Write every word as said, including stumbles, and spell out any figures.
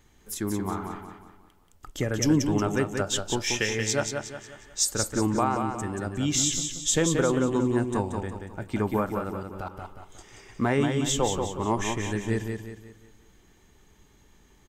umane, che ha raggiunto una vetta scoscesa, strapiombante nell'abisso, sembra un dominatore a chi lo guarda dall'altare, ma egli solo conosce le vere